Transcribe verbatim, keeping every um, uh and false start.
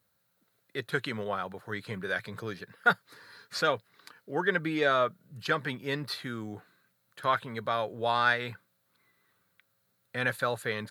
it took him a while before he came to that conclusion. So we're going to be uh, jumping into talking about why N F L fans